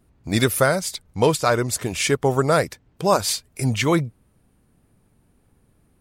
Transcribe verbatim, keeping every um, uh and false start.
Need it fast? Most items can ship overnight. Plus, enjoy